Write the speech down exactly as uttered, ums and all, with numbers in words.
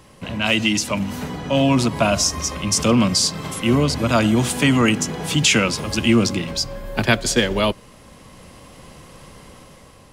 And I Ds from all the past installments of Heroes, what are your favorite features of the Heroes games? I'd have to say, well,